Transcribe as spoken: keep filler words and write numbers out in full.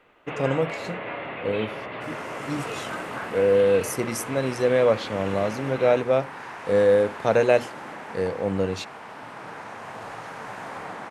tanımak için e, ilk e, serisinden izlemeye başlaman lazım ve galiba e, paralel e, onların